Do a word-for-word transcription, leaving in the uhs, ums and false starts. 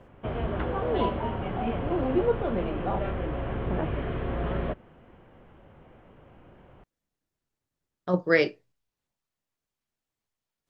우리부터 내린다. Oh, great.